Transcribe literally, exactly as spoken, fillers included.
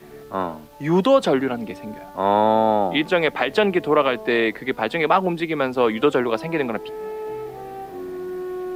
어. 유도 전류라는 게 생겨요. 어. 일종의 발전기 돌아갈 때 그게 발전기 막 움직이면서 유도 전류가 생기는 거랑 비...